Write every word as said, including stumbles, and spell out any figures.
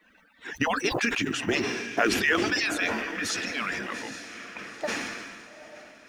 You will introduce me as the amazing Mysterio.